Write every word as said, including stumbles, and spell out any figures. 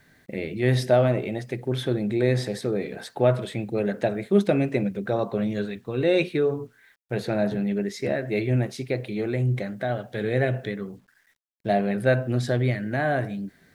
Eh, yo estaba en, en este curso de inglés, eso de las cuatro o cinco de la tarde, y justamente me tocaba con niños de colegio, personas de universidad, y hay una chica que yo le encantaba, pero era, pero la verdad, no sabía nada de inglés.